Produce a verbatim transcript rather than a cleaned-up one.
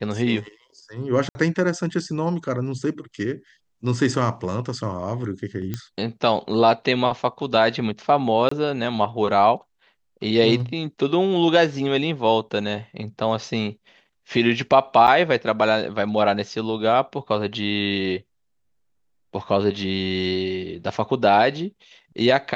é no Sim, Rio. sim. Eu acho até interessante esse nome, cara. Não sei por quê. Não sei se é uma planta, se é uma árvore, o que que é isso. Então, lá tem uma faculdade muito famosa, né? Uma rural. E aí Hum, tem todo um lugarzinho ali em volta, né? Então, assim, filho de papai vai trabalhar, vai morar nesse lugar por causa de, por causa de, da faculdade. E a